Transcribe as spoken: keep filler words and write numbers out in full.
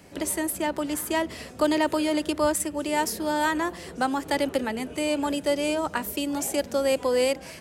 Presencia policial con el apoyo del equipo de seguridad ciudadana. Vamos a estar en permanente monitoreo a fin, ¿no es cierto?, de poder